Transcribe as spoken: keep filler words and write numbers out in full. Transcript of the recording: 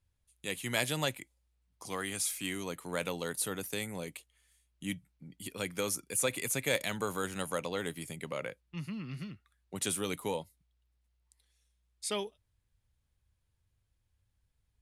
Yeah, can you imagine, like, Glorious Few, like, Red Alert sort of thing? Like, you'd y like, those it's like it's like a Ember version of Red Alert if you think about it. Mhm, mhm. Which is really cool. So